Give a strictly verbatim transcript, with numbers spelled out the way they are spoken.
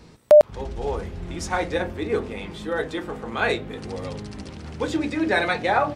Oh boy, these high-def video games sure are different from my eight bit world. What should we do, Dynamite Gal?